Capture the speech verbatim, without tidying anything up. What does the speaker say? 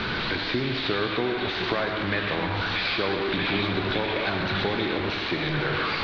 A thin circle of bright metal showed between the top and body of the cylinder.